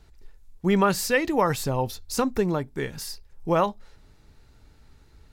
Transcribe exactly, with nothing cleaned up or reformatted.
We must say to ourselves something like this: well,